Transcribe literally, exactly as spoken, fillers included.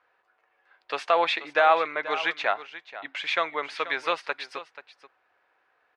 To stało się ideałem mego życia i przysiągłem sobie zostać co...